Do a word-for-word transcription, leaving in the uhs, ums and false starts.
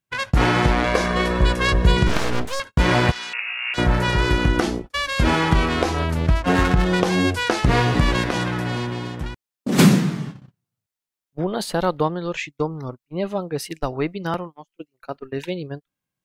Bună seara, doamnelor și domnilor! Bine v-am găsit la webinarul nostru din cadrul evenimentului